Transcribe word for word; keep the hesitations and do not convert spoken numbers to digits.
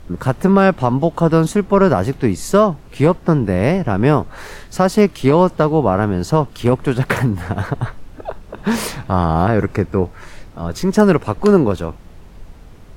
같은 말 반복하던 술버릇 아직도 있어? 귀엽던데? 라며 사실 귀여웠다고 말하면서 기억 조작한다. 아, 이렇게 또 어, 칭찬으로 바꾸는 거죠.